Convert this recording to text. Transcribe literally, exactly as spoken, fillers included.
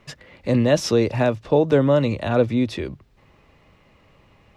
and Nestle have pulled their money out of YouTube.